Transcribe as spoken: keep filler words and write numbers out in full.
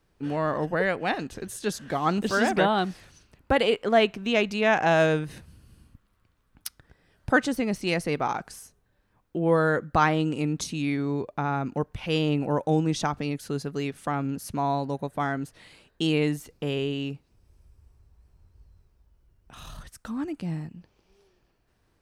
more or where it went. It's just gone forever. It's just gone. But it like the idea of purchasing a C S A box or buying into um, or paying or only shopping exclusively from small local farms is a... Oh, it's gone again.